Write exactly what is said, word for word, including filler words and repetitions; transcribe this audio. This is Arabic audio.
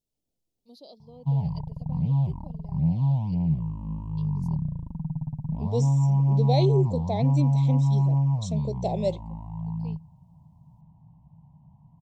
ما شاء الله، ده ده تبع عيلتِك والّا آمم، إيه بالضبط؟ بُص، دبي كنت عندي امتحان فيها عشان كنت American. أوكي.